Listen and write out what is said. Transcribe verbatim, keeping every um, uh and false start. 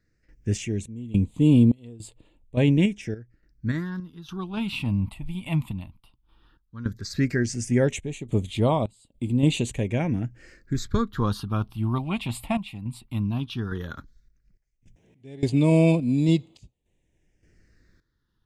This year's meeting theme is, By Nature, Man is Relation to the Infinite. One of the speakers is the Archbishop of Jos, Ignatius Kaigama, who spoke to us about the religious tensions in Nigeria. There is no need